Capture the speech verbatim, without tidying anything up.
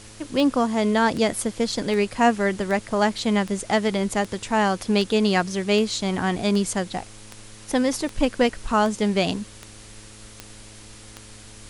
Winkle had not yet sufficiently recovered the recollection of his evidence at the trial to make any observation on any subject, so Mister Pickwick paused in vain.